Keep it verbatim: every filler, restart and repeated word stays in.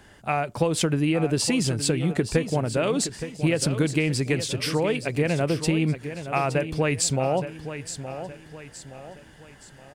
uh, closer to the end uh, of the season. The so you could pick season. one of those. So he had some good games against Detroit. Again, another team uh, that played small.